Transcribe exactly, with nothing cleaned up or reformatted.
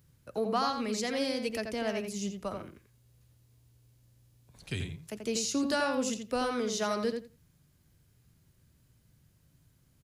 au bar, mais jamais des cocktails avec du jus de pomme. OK. Fait que tes shooters au jus de pomme, j'en doute